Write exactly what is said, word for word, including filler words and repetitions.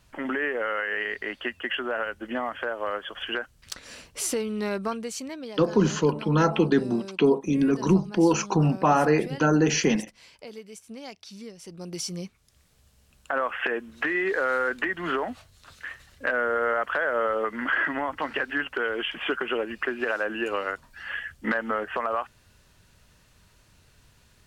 comblé euh, et, et quelque chose de bien à faire euh, sur ce sujet. Dopo il fortunato debutto, il gruppo scompare dalle scene. Alors c'est dès, euh, dès douze ans. Euh, après, euh, moi en tant qu'adulte, euh, je suis sûr que j'aurais du plaisir à la lire, euh, même sans l'avoir